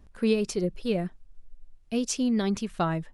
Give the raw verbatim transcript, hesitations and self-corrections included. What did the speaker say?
Created appear. eighteen ninety-five.